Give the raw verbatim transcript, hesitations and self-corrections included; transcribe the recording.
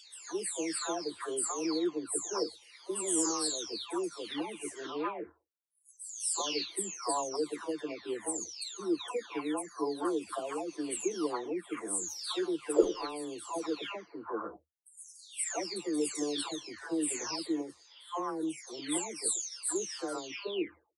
These things Savage shows unwavering support, treating him out as a source of magic and life. While the Chief Star wasn't present at the event, he was quick to react to her words by liking a video on Instagram, further solidifying his public affection for her. Everything this man touches turns into happiness, fun, and magic, which got on stage.